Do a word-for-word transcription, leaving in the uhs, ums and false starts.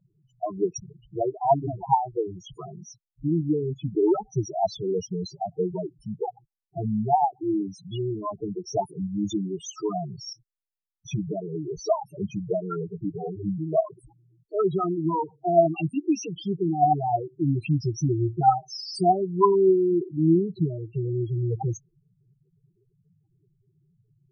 of listeners, right? I'm going to have those friends. He's willing to direct his ask your listeners at the right people. And that is being authentic self and using your strengths to better yourself and to better the people who you love. Oh, John, well, um, I think we should keep an eye out in the future, too. We've got several new characters in the